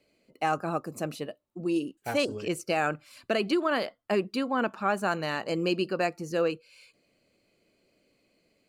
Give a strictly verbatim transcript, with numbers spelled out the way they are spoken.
alcohol consumption we Absolutely. think is down. But I do want to I do want to pause on that and maybe go back to Zoe.